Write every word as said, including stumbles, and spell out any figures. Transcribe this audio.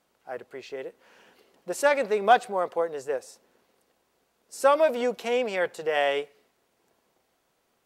I'd appreciate it. The second thing, much more important, is this. Some of you came here today